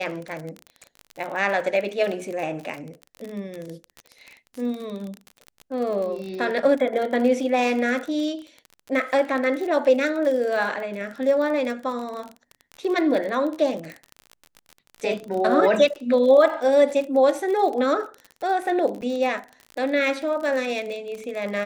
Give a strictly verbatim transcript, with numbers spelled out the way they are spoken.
แอมกัน แต่ว่าเราจะได้ไปเที่ยวนิวซีแลนด์กัน อืม อืม เออ ตอนนั้น เออ แต่เนตอนนิวซีแลนด์นะที่นะเออตอนนั้นที่เราไปนั่งเรืออะไรนะเขาเรียกว่าอะไรนะปอ ที่มันเหมือนล่องแก่งอะ เจ็ตโบ๊อ๋อทเจ็ตโบ๊ทเออเจ็ตโบ๊ทสนุกเนาะเออ สนุกดีอะแล้วนายชอบอะไรอะในนิวซีแลนด์นะ